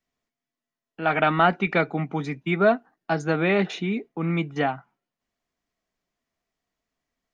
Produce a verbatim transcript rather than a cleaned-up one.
La gramàtica compositiva esdevé així un mitjà.